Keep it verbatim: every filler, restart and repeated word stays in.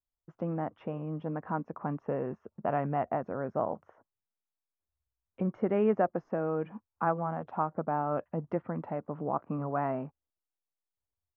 resisting that change and the consequences that I met as a result. In today's episode, I want to talk about a different type of walking away.